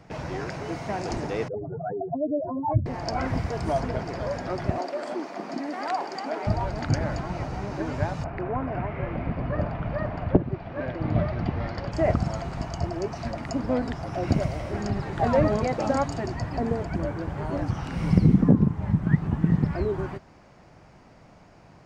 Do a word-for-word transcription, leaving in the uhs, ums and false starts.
Today, though, the one that I can sit. And then he gets up and, and then